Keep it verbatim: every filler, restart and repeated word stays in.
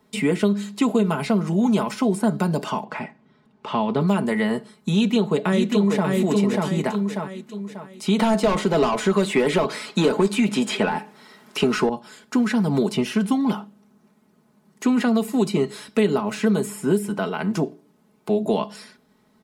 学生就会马上如鸟兽散般的跑开。跑得慢的人一定会挨盯上父亲的踢打，其他教室的老师和学生也会聚集起来。听说钟尚的母亲失踪了，钟尚的父亲被老师们死死地拦住，不过